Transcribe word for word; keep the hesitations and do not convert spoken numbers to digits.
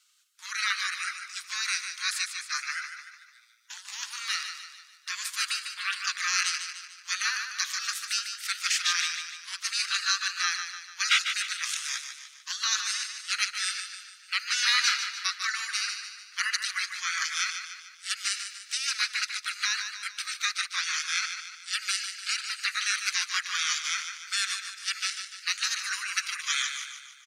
என்னை நேர்மையான தண்டனையிலிருந்து காப்பாற்றுவாயாக. மேலும் என்னை நல்லவர்களோடு இணைத்து விடுவாயாக.